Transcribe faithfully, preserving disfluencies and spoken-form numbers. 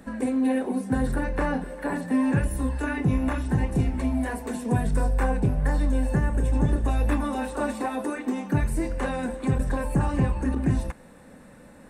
Ты не узнаешь, когда каждый раз с утра не можешь найти меня. Спрашиваешь, когда и даже не знаю, почему ты подумала, что сегодня как всегда. Я рассказал, я предупреждал.